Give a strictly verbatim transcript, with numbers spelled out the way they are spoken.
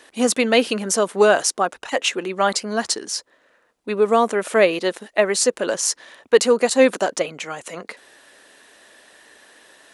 He has been making himself worse by perpetually writing letters. We were rather afraid of erysipelas, but he'll get over that danger, I think.